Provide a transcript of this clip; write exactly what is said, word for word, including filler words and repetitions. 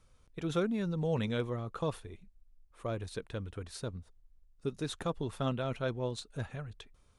It was only in the morning over our coffee, Friday, September twenty-seventh, that this couple found out I was a heretic.